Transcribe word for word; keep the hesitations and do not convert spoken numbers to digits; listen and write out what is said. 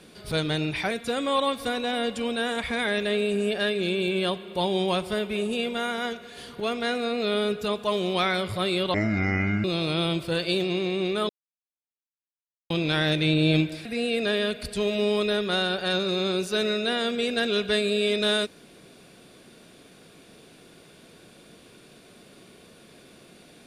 فمن حتمر فلا جناح عليه أن يطوف بهما ومن تطوع خيرا فإن عليم. الذين يكتمون ما أنزلنا من البينات